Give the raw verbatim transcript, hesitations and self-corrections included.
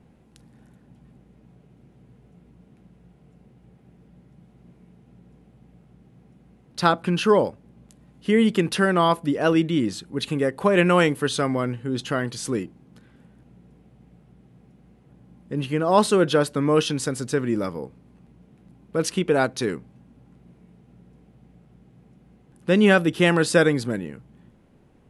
Top control. Here you can turn off the L E Ds, which can get quite annoying for someone who is trying to sleep. And you can also adjust the motion sensitivity level. Let's keep it at two. Then you have the camera settings menu.